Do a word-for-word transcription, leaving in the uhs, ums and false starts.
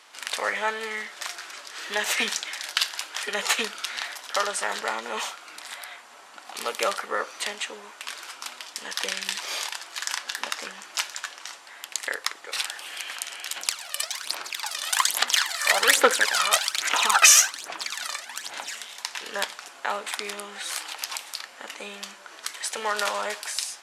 Torii Hunter. Nothing. Nothing. Carlos Zambrano. Miguel Cabrera potential. Nothing. Nothing. There we go. Oh, this looks like a hot box. No, Alex Rios. Nothing. Just a more no X.